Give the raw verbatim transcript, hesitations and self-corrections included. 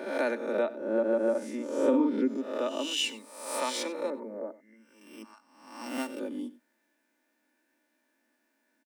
ꯀꯥꯔꯛꯄꯗ ꯁꯃꯨꯗ꯭ꯔꯒꯨꯞꯇ ꯑꯃꯁꯨꯡ ꯁꯥꯁꯪꯀꯒꯨꯝꯕ ꯅꯤꯡꯊꯧꯒꯤ ꯉꯥꯛꯂꯝꯃꯤ꯫